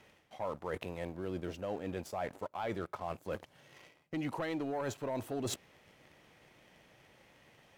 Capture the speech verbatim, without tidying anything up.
heartbreaking, and really there's no end in sight for either conflict. In Ukraine, the war has put on full display